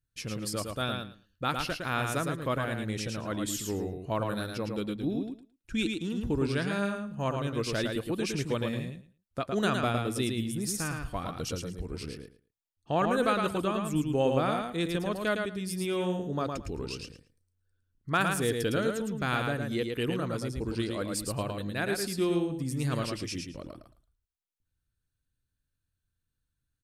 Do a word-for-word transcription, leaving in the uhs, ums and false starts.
شونو می‌ساختن بخش اعظم کار انیمیشن آلیس رو هارمن انجام داده بود، توی این پروژه هم هارمن رو شریک خودش میکنه و اونم به اندازه دیزنی سهم خواهد داشت از این پروژه. هارمن بنده خدا هم زود باور اعتماد کرد به دیزنی و اومد تو پروژه. محض اطلاعتون بعداً یک قرون هم از این پروژه آلیس به هارمن نرسید و دیزنی همشو کشید بالا.